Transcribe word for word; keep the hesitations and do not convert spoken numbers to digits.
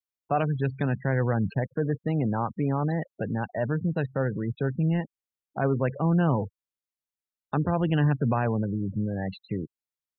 thought I was just going to try to run tech for this thing and not be on it, but now, ever since I started researching it, I was like, oh no, I'm probably going to have to buy one of these in the next two,